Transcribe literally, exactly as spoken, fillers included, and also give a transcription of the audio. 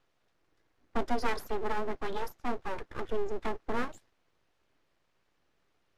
Pot usar-s'hi brou de pollastre o porc, o fins i tot brous